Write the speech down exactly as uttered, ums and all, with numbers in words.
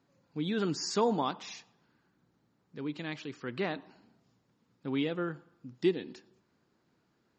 We use them so much that we can actually forget that we ever didn't.